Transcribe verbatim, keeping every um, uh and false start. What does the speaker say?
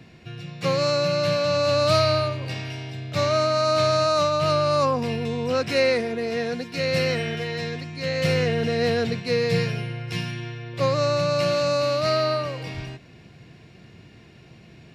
Oh, oh, again and again and again and again.